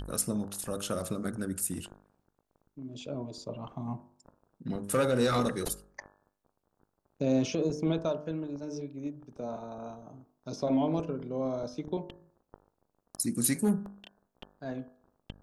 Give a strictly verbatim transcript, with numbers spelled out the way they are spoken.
اصلا ما بتتفرجش على افلام اجنبي كتير؟ مش قوي الصراحة. ما بتتفرج على ايه عربي اصلا؟ آه، شو سمعت على الفيلم اللي نازل الجديد بتاع عصام عمر اللي هو سيكو؟ سيكو سيكو. ايوه.